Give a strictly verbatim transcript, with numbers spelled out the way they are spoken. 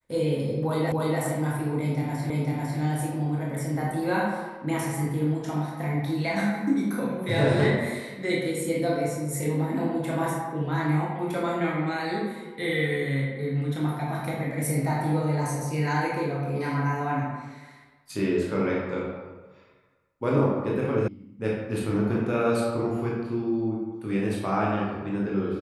eh, vuelve, vuelve a ser una figura internacional, internacional así como muy representativa, me hace sentir mucho más tranquila y confiable de que siento que es un ser humano mucho más humano, mucho más normal, eh, eh, mucho más capaz que representativo de la sociedad que lo que era Maradona. Sí, es correcto. Bueno, ¿qué te parece? De- después me cuentas cómo fue tu, tu vida en España, qué opinas de los,